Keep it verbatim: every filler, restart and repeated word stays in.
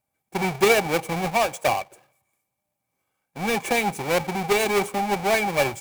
to be dead with when your heart stopped. And then it changed it. Well, to be dead is when your brain waves